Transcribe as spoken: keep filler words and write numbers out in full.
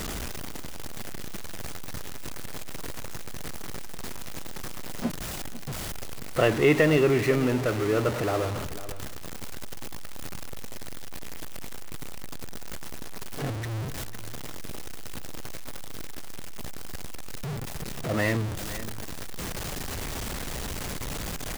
طيب ايه تاني غير الجيم انت بالرياضة بتلعبها؟ تمام.